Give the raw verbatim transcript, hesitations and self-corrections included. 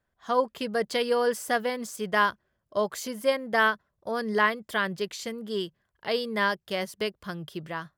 ꯍꯧꯈꯤꯕ ꯆꯌꯣꯜ ꯁꯚꯦꯟꯁꯤꯗ ꯑꯣꯛꯁꯤꯖꯦꯟꯗ ꯑꯣꯟꯂꯥꯏꯟ ꯇ꯭ꯔꯥꯟꯖꯦꯛꯁꯟꯒꯤ ꯑꯩꯅ ꯀꯦꯁꯕꯦꯛ ꯐꯪꯈꯤꯕ꯭ꯔꯥ?